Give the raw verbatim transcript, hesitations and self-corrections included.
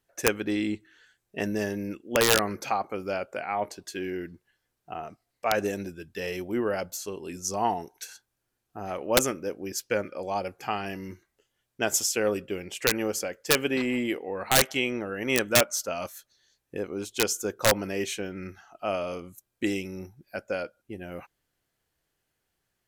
activity, and then layer on top of that the altitude. Uh, by the end of the day, we were absolutely zonked. Uh, it wasn't that we spent a lot of time necessarily doing strenuous activity or hiking or any of that stuff. It was just the culmination of being at that, you know,